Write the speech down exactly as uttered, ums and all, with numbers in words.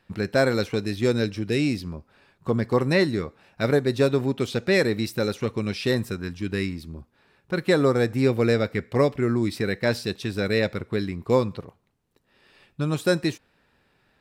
completare la sua adesione al giudaismo. Come Cornelio avrebbe già dovuto sapere, vista la sua conoscenza del giudaismo. Perché allora Dio voleva che proprio lui si recasse a Cesarea per quell'incontro? Nonostante